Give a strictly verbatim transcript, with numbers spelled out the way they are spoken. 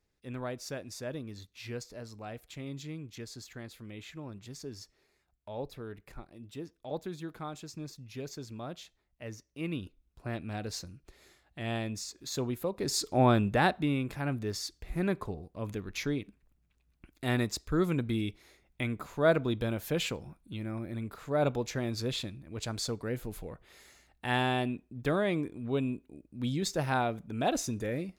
in the right set and setting is just as life-changing, just as transformational, and just as altered, just alters your consciousness just as much as any plant medicine. And so we focus on that being kind of this pinnacle of the retreat. And it's proven to be incredibly beneficial, you know, an incredible transition, which I'm so grateful for. And during when we used to have the medicine day,